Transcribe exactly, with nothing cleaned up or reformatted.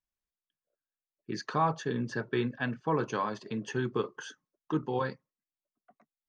His cartoons have been anthologized in two books, Good Boy!